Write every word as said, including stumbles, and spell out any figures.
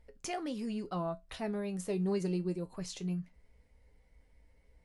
Tell me who you are, clamouring so noisily with your questioning.